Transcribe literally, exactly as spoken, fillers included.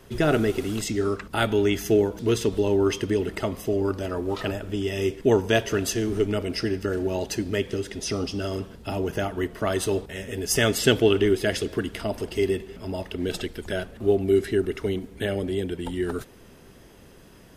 You've got to make it easier, I believe, for whistleblowers to be able to come forward that are working at V A or veterans who have not been treated very well to make those concerns known uh, without reprisal. And it sounds simple to do. It's actually pretty complicated. I'm optimistic that that will move here between now and the end of the year.